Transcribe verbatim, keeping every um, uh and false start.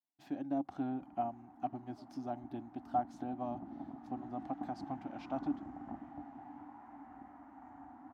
für Ende April, ähm, aber mir sozusagen den Betrag selber von unserem Podcast-Konto erstattet.